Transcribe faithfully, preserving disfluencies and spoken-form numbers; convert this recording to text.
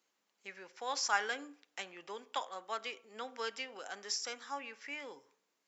If you fall silent and you don't talk about it, nobody will understand how you feel.